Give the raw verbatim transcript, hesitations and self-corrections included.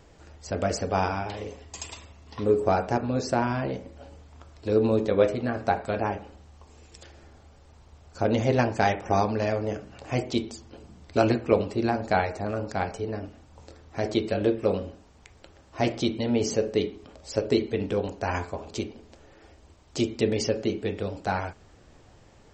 สบายๆมือขวาทับมือซ้ายหรือมือจะไว้ที่หน้าตักก็ได้คราวนี้ให้ร่างกายพร้อมแล้วเนี่ยให้จิตระลึกลงที่ร่างกายทั้งร่างกายที่นั่งให้จิตระลึกลงให้จิตเนี่ยมีสติสติเป็นดวงตาของจิตจิตจะมีสติเป็นดวงตา